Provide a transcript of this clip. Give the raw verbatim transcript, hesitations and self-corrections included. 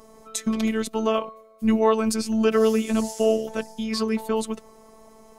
Two meters below, New Orleans is literally in a bowl that easily fills with